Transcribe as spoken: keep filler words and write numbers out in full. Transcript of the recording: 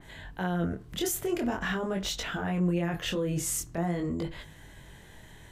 Um, just think about how much time we actually spend